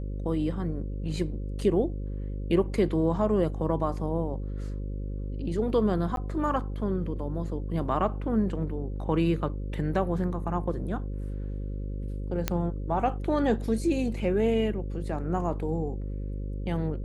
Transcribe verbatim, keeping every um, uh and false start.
거의 한 이십오 킬로미터 이렇게도 하루에 걸어봐서 이 정도면은 하프 마라톤도 넘어서 그냥 마라톤 정도 거리가 된다고 생각을 하거든요. 그래서 마라톤을 굳이 대회로 굳이 안 나가도 그냥